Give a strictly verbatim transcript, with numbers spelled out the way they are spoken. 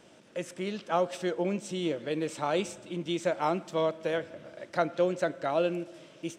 Es gilt auch für uns hier, wenn es heißt, in dieser Antwort, der Kanton Sankt Gallen ist